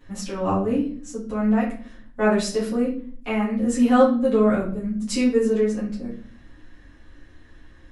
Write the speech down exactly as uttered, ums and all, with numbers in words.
Mister Lawley, said Thorndyke, rather stiffly, and, as he held the door open, the two visitors entered.